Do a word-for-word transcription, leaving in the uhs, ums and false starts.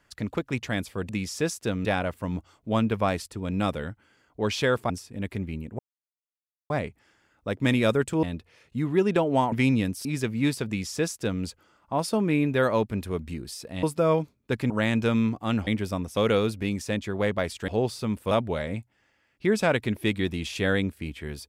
can quickly transfer the system data from one device to another or share files in a convenient way. Like many other tools, and you really don't want convenience. Ease of use of these systems also mean they're open to abuse. And though the random unrangers on the photos being sent your way by strange wholesome subway, here's how to configure these sharing features